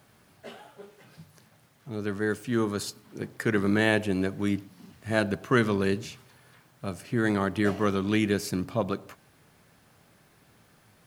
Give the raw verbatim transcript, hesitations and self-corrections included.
Well, there are very few of us that could have imagined that we had the privilege of hearing our dear brother lead us in public